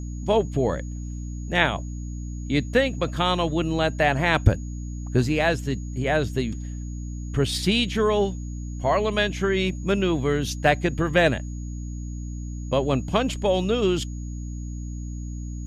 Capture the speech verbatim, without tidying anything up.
vote for it. Now, you'd think McConnell wouldn't let that happen because he has the he has the procedural parliamentary maneuvers that could prevent it. But when Punchbowl News